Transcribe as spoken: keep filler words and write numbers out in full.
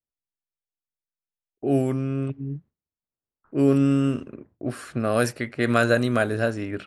Un, un, uf, no, es que qué más animales así.